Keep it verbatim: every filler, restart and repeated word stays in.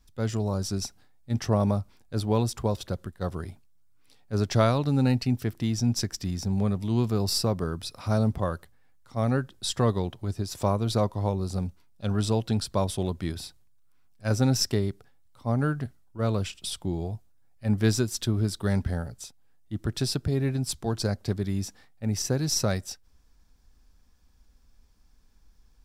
specializes in trauma as well as twelve-step recovery. As a child in the nineteen fifties and sixties in one of Louisville's suburbs, Highland Park, Conard struggled with his father's alcoholism and resulting spousal abuse. As an escape, Conard relished school and visits to his grandparents. He participated in sports activities, and he set his sights